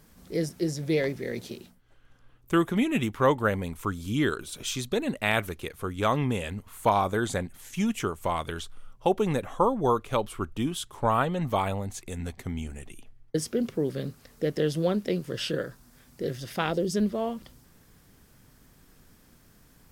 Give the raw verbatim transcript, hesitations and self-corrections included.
is, is very, very key. Through community programming for years, she's been an advocate for young men, fathers, and future fathers, hoping that her work helps reduce crime and violence in the community. It's been proven that there's one thing for sure, that if the father's involved,